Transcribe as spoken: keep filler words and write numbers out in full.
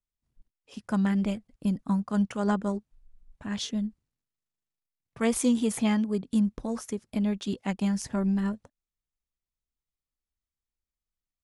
he commanded in uncontrollable passion, pressing his hand with impulsive energy against her mouth.